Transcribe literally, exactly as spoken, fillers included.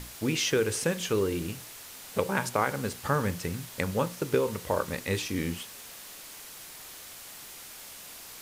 we should essentially, the last item is permitting, and once the building department issues